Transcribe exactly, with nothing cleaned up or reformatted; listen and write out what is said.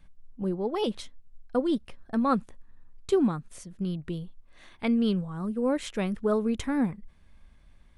We will wait. A week, a month, two months if need be, and meanwhile your strength will return.